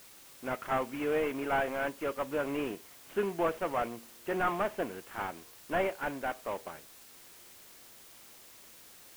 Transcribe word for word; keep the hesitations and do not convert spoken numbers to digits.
นักข่าว วี โอ เอ มีรายงานเกี่ยวกับเรื่องนี้ซึ่งบัวสวรรค์จะนำมาเสนอทานในอันดับต่อไป